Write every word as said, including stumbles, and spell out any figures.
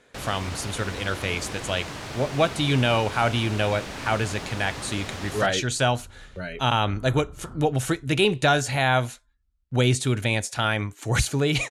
from some sort of interface that's like, what what do you know? How do you know it? How does it connect? So you can refresh right. yourself. Right. Um, like what what will free, the game does have ways to advance time forcefully.